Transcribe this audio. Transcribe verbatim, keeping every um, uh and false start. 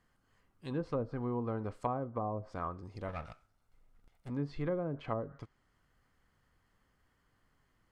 In this lesson, we will learn the five vowel sounds in hiragana. In this hiragana chart, the